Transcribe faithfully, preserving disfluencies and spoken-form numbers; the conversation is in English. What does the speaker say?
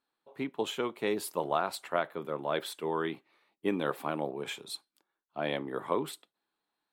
People showcase the last track of their life story in their final wishes. I am your host,